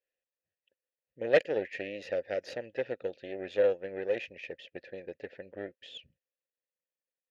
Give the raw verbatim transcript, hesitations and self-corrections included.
Molecular trees have had some difficulty resolving relationships between the different groups.